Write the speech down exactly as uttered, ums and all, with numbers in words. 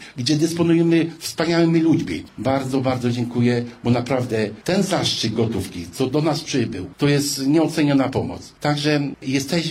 gdzie dysponujemy wspaniałymi ludźmi. Bardzo, bardzo dziękuję, bo naprawdę ten zastrzyk gotówki, co do nas przybył, to jest nieoceniona pomoc. Także jesteśmy